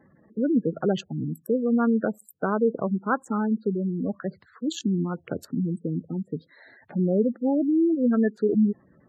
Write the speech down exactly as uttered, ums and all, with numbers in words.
irgendwie das Allerspannendste, sondern dass dadurch auch ein paar Zahlen zu dem noch recht frischen Marktplatz von vierundzwanzig vermeldet wurden. Die haben jetzt so um die